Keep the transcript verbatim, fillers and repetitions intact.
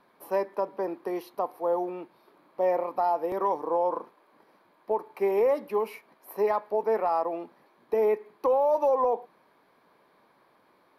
secta adventista fue un verdadero horror, porque ellos se apoderaron de todo lo